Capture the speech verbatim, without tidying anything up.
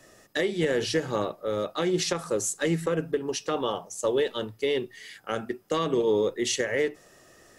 أي جهة، أي شخص، أي فرد بالمجتمع، سواء كان عم بيطالوا إشاعات